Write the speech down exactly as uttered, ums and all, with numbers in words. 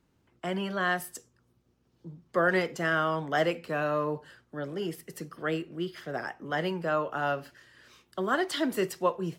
Any last burn it down, let it go, release. It's a great week for that. Letting go of, a lot of times it's what we